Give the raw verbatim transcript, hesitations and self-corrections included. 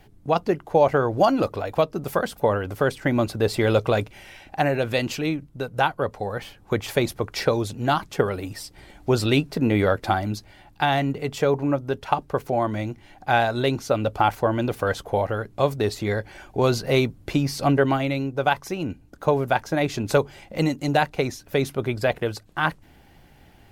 what did quarter one look like? What did the first quarter, the first three months of this year look like? And it eventually, th- that report, which Facebook chose not to release, was leaked in the New York Times, and it showed one of the top performing uh, links on the platform in the first quarter of this year was a piece undermining the vaccine, the COVID vaccination. So in in that case, Facebook executives act.